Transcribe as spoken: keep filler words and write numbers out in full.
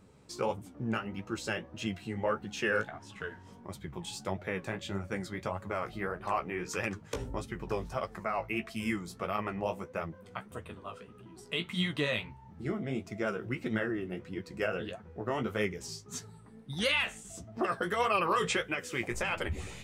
Still have ninety percent G P U market share. That's true. Most people just don't pay attention to the things we talk about here at Hot News, and most people don't talk about A P Us, but I'm in love with them. I freaking love A P Us. A P U gang. You and me together. We could marry an A P U together. Yeah. We're going to Vegas. Yes! We're going on a road trip next week. It's happening.